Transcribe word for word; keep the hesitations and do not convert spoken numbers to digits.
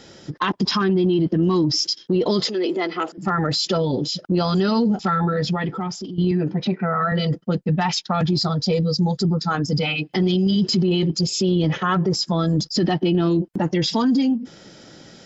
at the time they need it the most, we ultimately then have farmers stalled. We all know farmers right across the E U, in particular Ireland, put the best produce on tables multiple times a day, and they need to be able to see and have this fund so that they know that there's funding.